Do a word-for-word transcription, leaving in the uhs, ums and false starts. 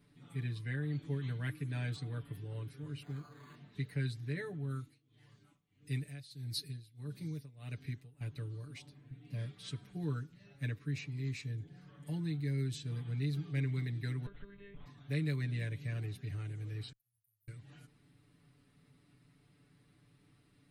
it is very important to recognize the work of law enforcement, because their work, in essence, is working with a lot of people at their worst. That support and appreciation only goes so that when these men and women go to work every day, they know Indiana County is behind them, and they